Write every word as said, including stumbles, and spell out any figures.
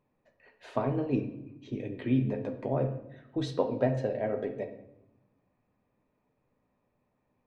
Finally, he agreed that the boy, who spoke better Arabic than